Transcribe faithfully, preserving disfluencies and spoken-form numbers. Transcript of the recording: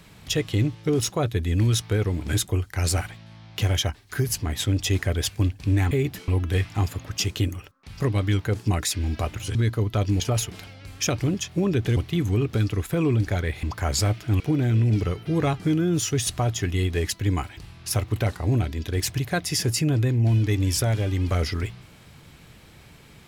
Check-in îl scoate din uz pe românescul cazare. Chiar așa, câți mai sunt cei care spun ne-am eit în loc de am făcut check-in-ul? Probabil că maximum patruzeci. Trebuie căutat mult la sută. Și atunci, unde trebuie motivul pentru felul în care am cazat îl pune în umbră ura în însuși spațiul ei de exprimare? S-ar putea ca una dintre explicații să țină de mondenizarea limbajului.